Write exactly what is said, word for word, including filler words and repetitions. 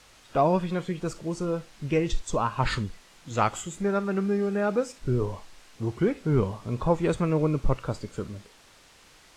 Da hoffe ich natürlich, das große Geld zu erhaschen. Sagst du es mir dann, wenn du Millionär bist? Ja. Wirklich? Ja. Dann kaufe ich erstmal eine Runde Podcast-Equipment.